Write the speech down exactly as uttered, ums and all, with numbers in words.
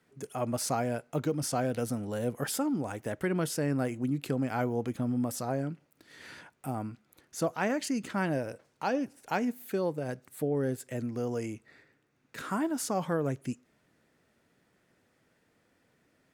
a Messiah, a good Messiah doesn't live, or something like that. Pretty much saying like, when you kill me, I will become a Messiah. Um, so I actually kind of, I I feel that Forrest and Lily kind of saw her like the